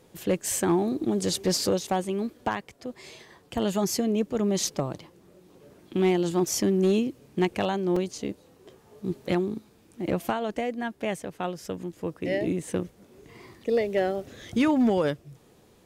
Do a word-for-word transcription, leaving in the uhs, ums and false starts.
Reflexão, onde as pessoas fazem um pacto que elas vão se unir por uma história. Né? Elas vão se unir naquela noite. É um, eu falo até na peça, eu falo sobre um pouco é? isso. Que legal. E o humor?